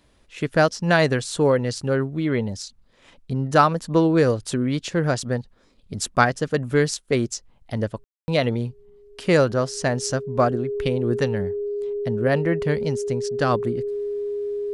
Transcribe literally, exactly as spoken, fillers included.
She felt neither soreness nor weariness, indomitable will to reach her husband, in spite of adverse fate and of a coming enemy, killed all sense of bodily pain within her, and rendered her instincts doubly